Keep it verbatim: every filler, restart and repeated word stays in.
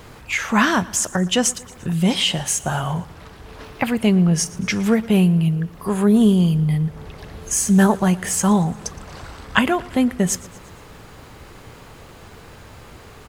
Traps are just vicious, though. Everything was dripping and green and smelt like salt. I don't think this